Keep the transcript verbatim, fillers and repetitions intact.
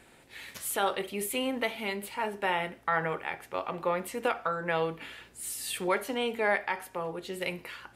So if you've seen, the hint has been Arnold Expo. I'm going to the Arnold Schwarzenegger Expo, which is in